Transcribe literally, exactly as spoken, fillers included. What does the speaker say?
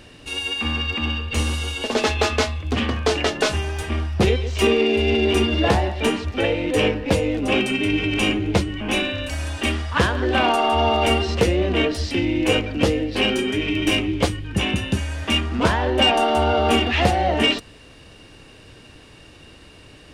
It seems life has played a game on me. I'm lost in a sea of misery. My love has